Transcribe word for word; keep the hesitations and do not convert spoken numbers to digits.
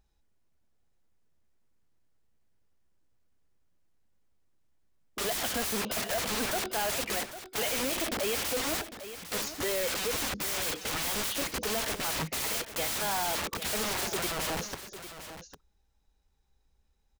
لا بس بالظبط على فكرة، لا ان هي كانت ايام حلوة، بس بجد يعني مشكلتي كلها كانت مع الامتحانات، يعني انا كنت حلوة بس جدا.